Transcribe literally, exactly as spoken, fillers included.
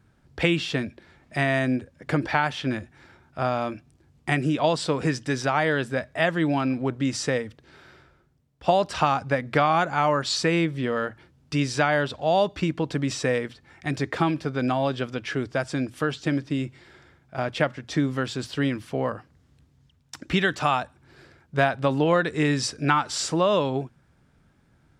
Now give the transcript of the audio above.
patient and compassionate. Um, and he also, his desire is that everyone would be saved. Paul taught that God, our Savior, desires all people to be saved and to come to the knowledge of the truth. That's in First Timothy uh, chapter two, verses three and four. Peter taught that the Lord is not slow